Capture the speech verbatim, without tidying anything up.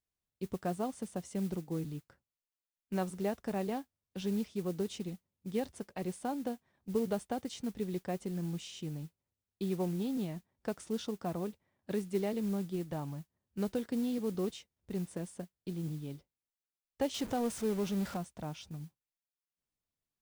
И показался совсем другой лик. На взгляд короля, жених его дочери, герцог Арисанда, был достаточно привлекательным мужчиной, и его мнение, как слышал король, разделяли многие дамы, но только не его дочь, принцесса Элиниель. Та считала своего жениха страшным.